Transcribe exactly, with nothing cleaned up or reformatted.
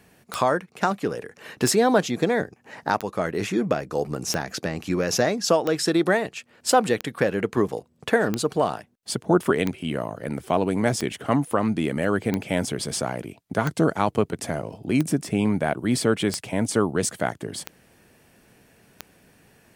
Card Calculator, to see how much you can earn. Apple Card issued by Goldman Sachs Bank U S A, Salt Lake City branch. Subject to credit approval. Terms apply. Support for N P R and the following message come from the American Cancer Society. Doctor Alpa Patel leads a team that researches cancer risk factors.